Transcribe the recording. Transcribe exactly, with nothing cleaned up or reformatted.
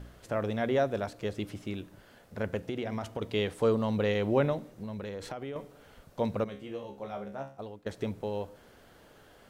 extraordinaria, de las que es difícil repetir, y además porque fue un hombre bueno, un hombre sabio, comprometido con la verdad, algo que es tiempo